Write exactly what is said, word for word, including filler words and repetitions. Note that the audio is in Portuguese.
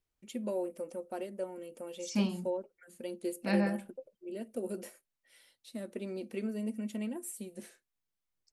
de boa, então tem o paredão, né? Então a gente tem Sim. foto na frente desse paredão, Aham. tipo, da família toda. Tinha primi- primos ainda que não tinha nem nascido.